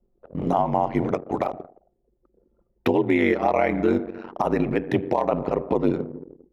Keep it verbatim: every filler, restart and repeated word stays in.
நாம் ஆகிவிடக்கூடாது. தோல்வியை ஆராய்ந்து அதில் வெற்றி பாடம் கற்பது